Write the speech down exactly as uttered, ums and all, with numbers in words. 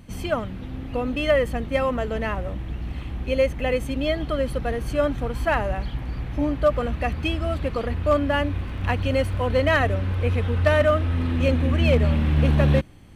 con vida de Santiago Maldonado y el esclarecimiento de su operación forzada, junto con los castigos que correspondan a quienes ordenaron, ejecutaron y encubrieron esta